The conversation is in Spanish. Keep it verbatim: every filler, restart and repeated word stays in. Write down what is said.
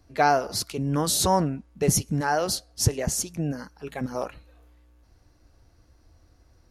agregados que no son designados se le asigna al ganador.